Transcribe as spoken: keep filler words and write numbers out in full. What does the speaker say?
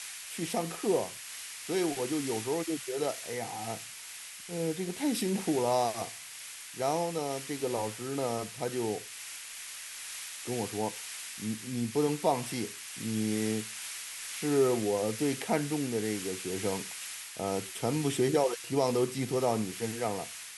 去上课，所以我就有时候就觉得，哎呀，呃，这个太辛苦了。然后呢，这个老师呢，他就跟我说，你你不能放弃，你是我最看重的这个学生，呃，全部学校的希望都寄托到你身上了，